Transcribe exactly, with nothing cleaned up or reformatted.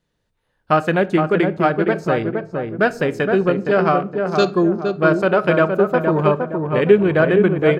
Họ sẽ nói chuyện qua điện thoại với bác sĩ. Bác sĩ sẽ tư vấn cho họ sơ cứu và sau đó khởi động phương pháp phù hợp để đưa người đó đến bệnh viện.